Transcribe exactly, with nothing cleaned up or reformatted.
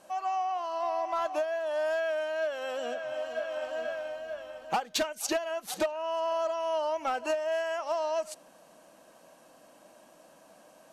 آمده هر کس گرفتار آمده